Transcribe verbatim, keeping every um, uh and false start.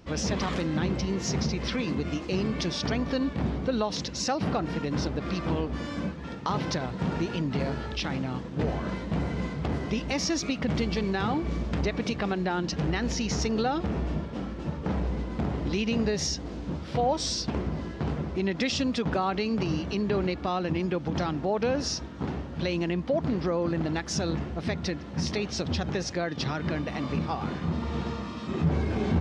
was set up in nineteen sixty-three with the aim to strengthen the lost self-confidence of the people after the India-China War. The S S B contingent now, Deputy Commandant Nancy Singla, leading this force, in addition to guarding the Indo-Nepal and Indo-Bhutan borders, playing an important role in the Naxal-affected states of Chhattisgarh, Jharkhand and Bihar.